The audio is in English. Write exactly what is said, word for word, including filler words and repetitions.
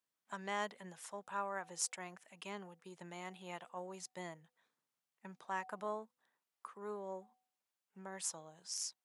Ahmed, in the full power of his strength, again would be the man he had always been: implacable, cruel, merciless.